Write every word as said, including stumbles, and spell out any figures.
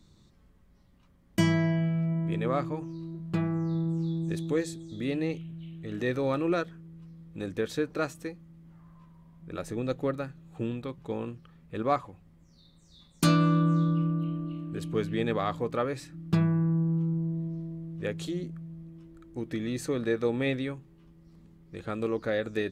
Viene bajo. Después viene el dedo anular en el tercer traste de la segunda cuerda junto con el bajo. Después viene bajo otra vez. De aquí utilizo el dedo medio dejándolo caer de